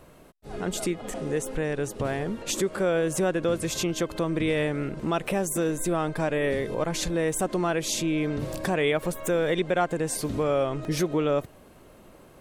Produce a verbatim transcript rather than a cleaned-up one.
Am citit despre războaie. Știu că ziua de douăzeci și cinci octombrie marchează ziua în care orașele Satu Mare și Carei au fost eliberate de sub jugul